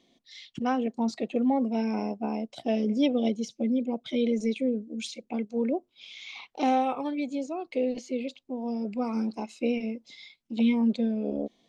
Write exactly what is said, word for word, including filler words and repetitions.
Là, je pense que tout le monde va va être, heu, libre et disponible après les études ou je sais pas, le boulot, heu, en lui disant que c'est juste pour, heu, boire un café, rien de